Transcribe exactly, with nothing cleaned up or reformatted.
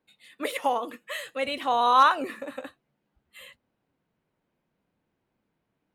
ไม่ท้อง ไม่ได้ท้อง